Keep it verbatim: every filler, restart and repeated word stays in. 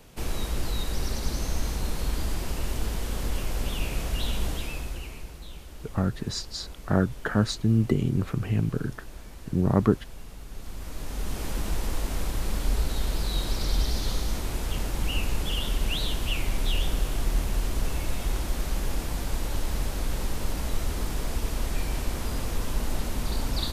The artists are Karsten Dane from Hamburg and Robert